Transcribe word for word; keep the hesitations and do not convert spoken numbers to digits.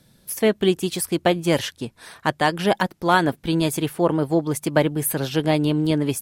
политической поддержки, а также от планов принять реформы в области борьбы с разжиганием ненависти